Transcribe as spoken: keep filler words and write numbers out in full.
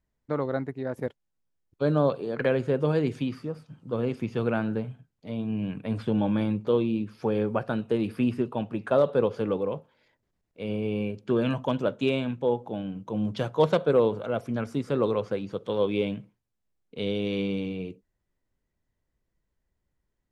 todo lo grande que iba a ser. Bueno, eh, realicé dos edificios, dos edificios grandes en, en su momento y fue bastante difícil, complicado, pero se logró. Eh, tuve unos contratiempos con, con muchas cosas, pero a la final sí se logró, se hizo todo bien. Eh,